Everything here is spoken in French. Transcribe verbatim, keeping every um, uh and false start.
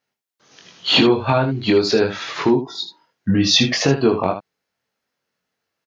Johann Joseph Fuchs lui succèdera.